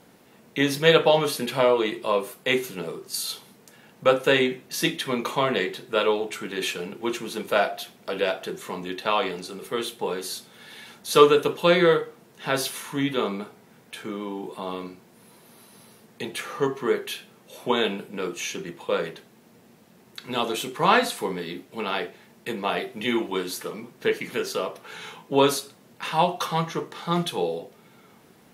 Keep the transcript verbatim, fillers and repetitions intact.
is made up almost entirely of eighth notes, but they seek to incarnate that old tradition, which was in fact adapted from the Italians in the first place, so that the player has freedom to um, interpret when notes should be played. Now the surprise for me when I, in my new wisdom, picking this up, was how contrapuntal